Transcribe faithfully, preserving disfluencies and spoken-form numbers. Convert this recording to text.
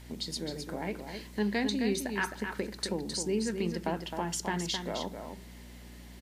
which is really great. And I'm going to use the Apliquick tools. These have been developed by a Spanish girl.